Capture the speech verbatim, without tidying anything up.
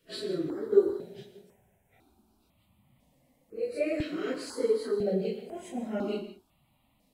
हाथ से संबंधित कुछ